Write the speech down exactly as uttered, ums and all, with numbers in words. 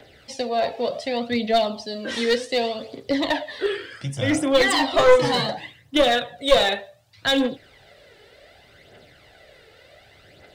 to work, what, two or three jobs, and you were still... Pizza I used to work yeah, from home. Yeah, yeah. And